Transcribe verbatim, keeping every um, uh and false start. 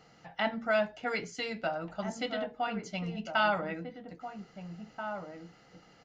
Emperor Kiritsubo considered Emperor appointing Kiritsubo Hikaru considered the appointing Hikaru